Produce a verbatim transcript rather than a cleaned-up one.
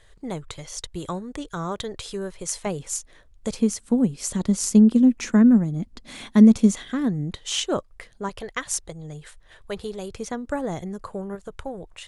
noticed beyond the ardent hue of his face that his voice had a singular tremor in it, and that his hand shook like an aspen leaf when he laid his umbrella in the corner of the porch.